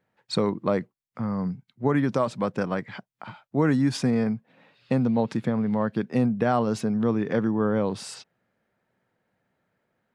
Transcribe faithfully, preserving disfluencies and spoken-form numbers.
So, like, um, what are your thoughts about that? Like, what are you seeing in the multifamily market in Dallas and really everywhere else?